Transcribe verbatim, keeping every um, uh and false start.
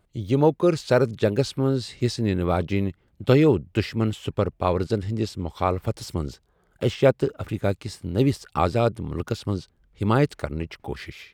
یِمو کٔر سرد جنگس منٛز حصہٕ نِنہٕ واجیٚنۍ دۄیو دُشمن سپر پاورزن ہٕنٛدِس مُخالفتس منٛز ایشیا تہٕ افریقہ کِس نٔوِس آزاد مُلکس منٛز حمایت کرنٕچ کوٗشش۔